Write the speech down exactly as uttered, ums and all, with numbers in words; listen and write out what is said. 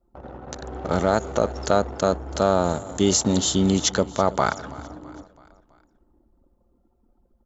Ра-та-та-та-та. Песня «Синичка папа».